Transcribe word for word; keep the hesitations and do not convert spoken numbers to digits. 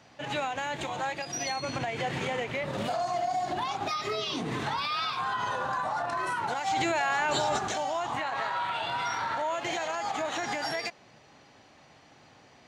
जो है ना चौदह अगस्त को यहाँ पर मनाई जाती है। देखे रश जो है वो बहुत ज़्यादा है, बहुत ही ज़्यादा जोशो जज्बे के